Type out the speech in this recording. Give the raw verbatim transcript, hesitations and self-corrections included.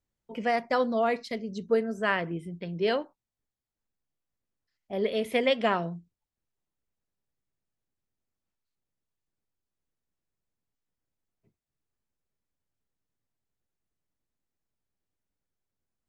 que vai até o norte ali de Buenos Aires, entendeu? É- Esse é legal.